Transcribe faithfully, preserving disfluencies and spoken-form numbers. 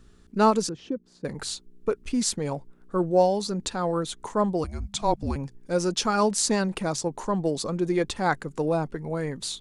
Not as a ship sinks, but piecemeal, her walls and towers crumbling and toppling as a child's sandcastle crumbles under the attack of the lapping waves.